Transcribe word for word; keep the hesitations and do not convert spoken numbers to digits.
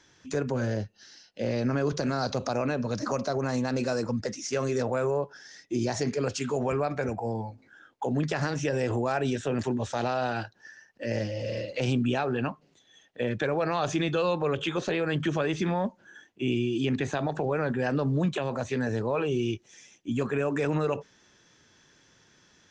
pues eh, no me gustan nada estos parones porque te cortan una dinámica de competición y de juego y hacen que los chicos vuelvan, pero con, con muchas ansias de jugar, y eso en el fútbol sala eh, es inviable, ¿no? Eh, pero bueno, así ni todo, pues los chicos salieron enchufadísimos y, y empezamos, pues bueno, creando muchas ocasiones de gol, y, y yo creo que es uno de los